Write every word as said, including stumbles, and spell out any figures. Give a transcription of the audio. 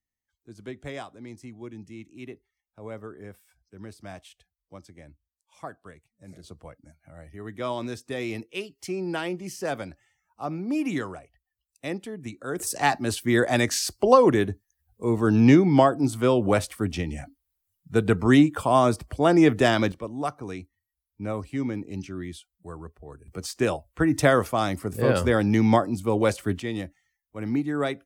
there's a big payout. That means he would indeed eat it. However, if they're mismatched, once again, heartbreak and disappointment. All right, here we go. On this day in eighteen ninety-seven, a meteorite entered the Earth's atmosphere and exploded over New Martinsville, West Virginia. The debris caused plenty of damage, but luckily, no human injuries were reported. But still, pretty terrifying for the folks yeah. there in New Martinsville, West Virginia, when a meteorite